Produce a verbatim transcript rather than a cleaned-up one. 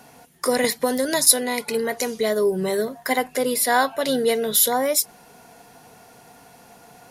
Corresponde a una zona de clima templado húmedo, caracterizado por inviernos suaves y frescos.